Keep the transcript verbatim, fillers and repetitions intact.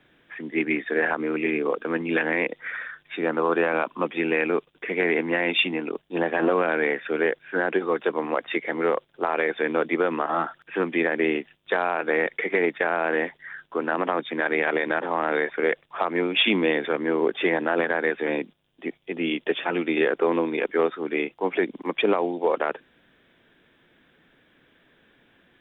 စင်ကြီးပြီးဆိုတဲ့ဟာမျိုးလေးတွေပေါ့ဒါပေမဲ့ညီလာခံရဲ့ခြေခံသဘောတရားကမပြေလည်လို့ခက်ခဲတဲ့အများကြီးရှိနေလို့ညီလာခံလုပ်ရတယ်ဆိုတော့စဉ်းစားတွေ့ကြပုံမှာအခြေခံပြီးတော့လာတယ်ဆိုရင်တော့ဒီဘက်မှာအစွန်ပြေတာတွေကြားရတယ်ခက်ခဲတွေကြားရတယ်ကိုနားမထောင်ချင်တာတွေကလည်းနားထောင်ရတယ်ဆိုတော့ဟာမျိုးရှိမယ်ဆိုတော့မျိုးအခြေခံနားလည်ထားတယ်ဆိုရင်ဒီဒီတခြားလူတွေရဲ့အသုံးအနှုန်းတွေအပြောဆိုတွေ conflict မဖြစ်တော့ဘူးပေါ့ဒါ